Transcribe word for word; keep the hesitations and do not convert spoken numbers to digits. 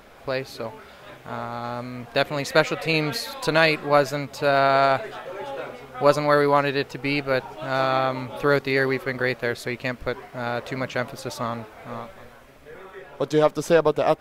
place. So um, definitely special teams tonight wasn't uh, wasn't where we wanted it to be, but um, throughout the year we've been great there. So you can't put uh, too much emphasis on. Uh, what do you have to say about the